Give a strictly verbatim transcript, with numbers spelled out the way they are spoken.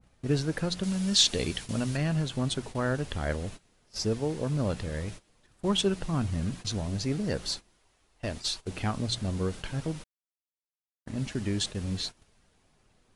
It is the custom in this state, when a man has once acquired a title, civil or military, to force it upon him as long as he lives. Hence the countless number of titled are introduced in these